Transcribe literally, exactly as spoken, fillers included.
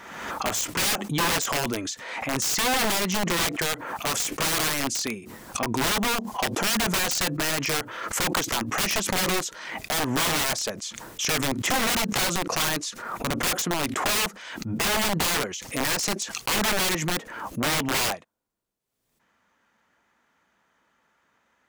of Sprout U S Holdings and Senior Managing Director of Sprout I N C, a global alternative asset manager focused on precious metals and real assets, serving two hundred thousand clients with approximately twelve billion dollars in assets under management worldwide.